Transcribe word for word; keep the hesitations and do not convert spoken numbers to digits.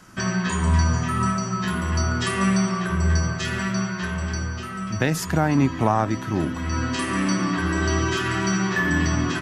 Beskrajni plavi krug.